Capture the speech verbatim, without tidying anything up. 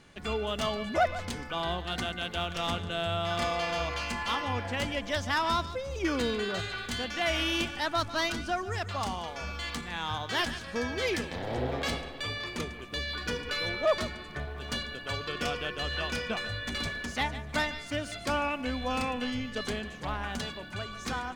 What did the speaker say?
Going on long, no, no, no, no, no. I'm gonna tell you just how I feel. Today, everything's a rip-off. Now, that's for real. San Francisco, New Orleans, I've been trying every place I